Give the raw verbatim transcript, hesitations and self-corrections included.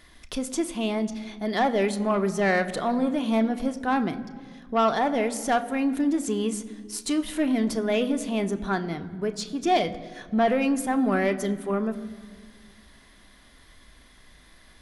kissed his hand, and others, more reserved, only the hem of his garment, while others, suffering from disease, stooped for him to lay his hands upon them, which he did, muttering some words in form of